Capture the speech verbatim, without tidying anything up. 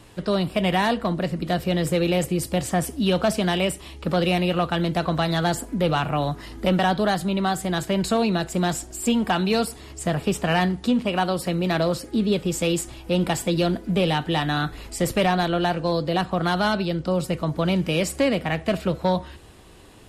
En general, con precipitaciones débiles, dispersas y ocasionales que podrían ir localmente acompañadas de barro. Temperaturas mínimas en ascenso y máximas sin cambios. Se registrarán quince grados en Vinaròs y dieciséis en Castellón de la Plana. Se esperan a lo largo de la jornada vientos de componente este de carácter flujo